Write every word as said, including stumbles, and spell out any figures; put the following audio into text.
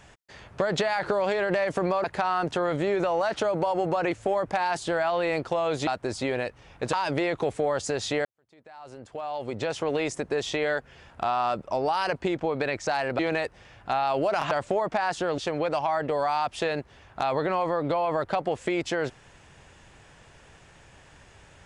Brett Jackerl here today from Moto dot com to review the Electro Bubble Buddy four passenger L E enclosed unit. This unit, it's a hot vehicle for us this year. For two thousand twelve, we just released it this year. Uh, a lot of people have been excited about the unit. Uh, what a our four passenger with a hard door option. Uh, we're going to over, go over a couple features.